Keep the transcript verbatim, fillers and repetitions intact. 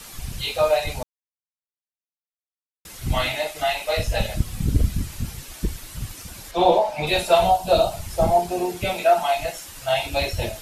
ए का value minus nine by seven. तो मुझे सम of the some of the root क्या मिला, माइनस नाइन बाई सेवन।